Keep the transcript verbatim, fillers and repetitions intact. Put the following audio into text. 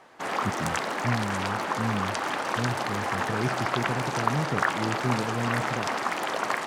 ですね。うん、うん。ね、皆さんこれを意識していただけたらなというふうに思いますが。